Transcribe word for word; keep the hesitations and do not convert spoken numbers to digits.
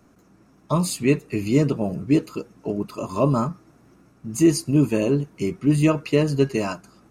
Ensuite viendront huit autres romans, dix nouvelles et plusieurs pièces de théâtre.